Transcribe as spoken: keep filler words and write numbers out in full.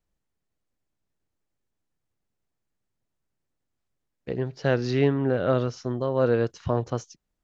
Benim tercihimle arasında var, evet, fantastik